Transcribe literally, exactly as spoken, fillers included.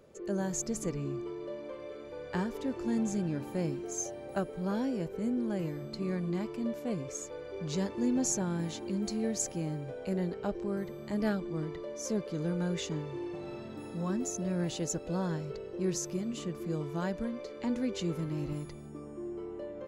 Elasticity. After cleansing your face, apply a thin layer to your neck and face. Gently massage into your skin in an upward and outward circular motion. Once Nourish is applied, your skin should feel vibrant and rejuvenated.